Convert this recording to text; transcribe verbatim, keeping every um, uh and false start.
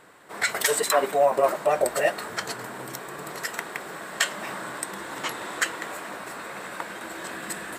Vocês podem pôr uma placa para concreto.